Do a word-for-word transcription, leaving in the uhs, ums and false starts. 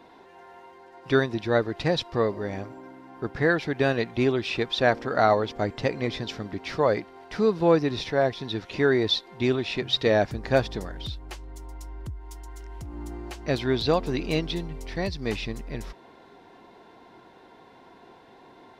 During the driver test program, repairs were done at dealerships after hours by technicians from Detroit to avoid the distractions of curious dealership staff and customers. As a result of the engine, transmission, and